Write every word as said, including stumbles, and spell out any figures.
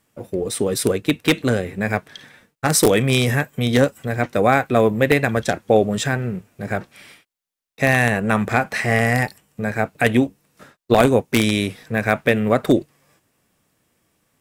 โอ้โหสวยสวยกิ๊บกิ๊บเลยนะครับถ้าสวยมีฮะมีเยอะนะครับแต่ว่าเราไม่ได้นำมาจัดโปรโมชั่นนะครับแค่นำพระแท้นะครับอายุร้อยกว่าปีนะครับเป็นวัตถุ